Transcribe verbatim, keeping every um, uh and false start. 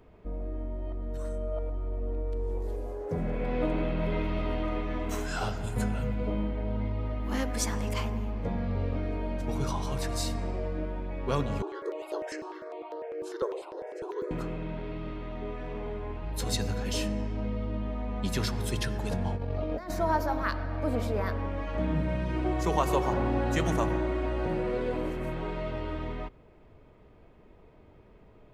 不要离开我。我也不想离开你。我会好好珍惜。我要你永远都陪在我身边，直到我生命的最后一刻。从现在开始，你就是我最珍贵的宝物。那说话算话，不许食言。说话算话，绝不反悔。